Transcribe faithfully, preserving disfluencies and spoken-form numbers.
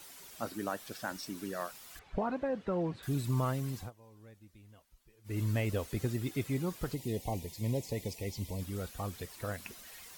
as we like to fancy we are. What about those whose minds have already been up, been made up? Because if you, if you look particularly at politics, I mean, let's take as case in point U S politics currently.